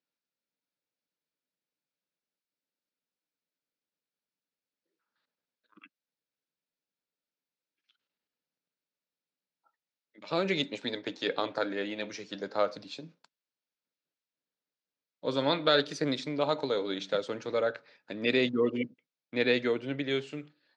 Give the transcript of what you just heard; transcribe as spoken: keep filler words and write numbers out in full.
Daha önce gitmiş miydin peki Antalya'ya yine bu şekilde tatil için? O zaman belki senin için daha kolay oluyor işler. Sonuç olarak, hani, nereyi gördüğünü nereyi gördüğünü biliyorsun.